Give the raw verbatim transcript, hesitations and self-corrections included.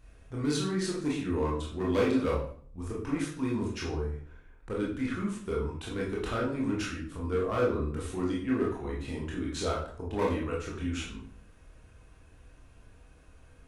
The miseries of the Hurons were lighted up with a brief gleam of joy, but it behooved them to make a timely retreat from their island before the Iroquois came to exact a bloody retribution.